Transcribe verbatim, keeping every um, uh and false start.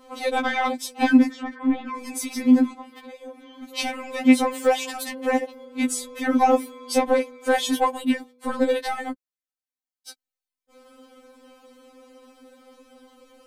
Antibiotics, Amex recommend in seasoning of sharing veggies on fresh toasted bread. It's pure love. Subway, fresh is what we do for a limited time.